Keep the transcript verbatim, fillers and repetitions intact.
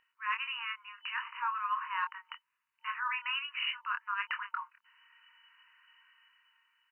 Raggedy Ann knew just how it all happened, and her remaining shoe button eye twinkled.